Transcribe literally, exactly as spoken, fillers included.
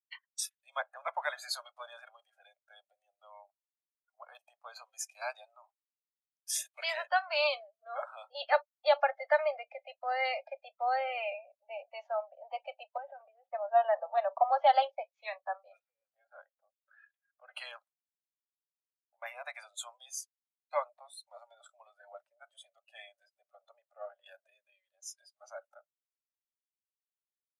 Un apocalipsis zombie podría ser muy diferente dependiendo del tipo de zombies que hayan, ¿no? Porque... Eso también, ¿no? Y, y aparte también de qué tipo de qué tipo de, de, de zombies, de qué tipo de zombies estemos hablando. Bueno, cómo sea la infección también. Exacto. Porque imagínate que son zombies tontos, más o menos como los de Walking Dead. Yo siento que desde pronto mi probabilidad de, de vivir es, es más alta.